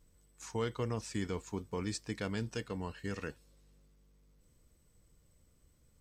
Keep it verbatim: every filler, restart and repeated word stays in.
Fue conocido futbolísticamente como Aguirre.